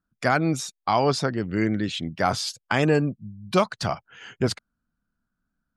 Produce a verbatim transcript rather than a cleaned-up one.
ganz außergewöhnlichen Gast, einen Doktor. Jetzt